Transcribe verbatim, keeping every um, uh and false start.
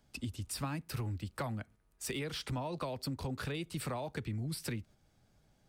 in die zweite Runde gegangen. Das erste Mal geht es um konkrete Fragen beim Austritt.